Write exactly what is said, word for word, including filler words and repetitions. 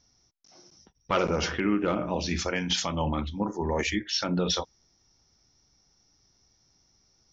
Per descriure els diferents fenòmens morfològics s'han desenvolupat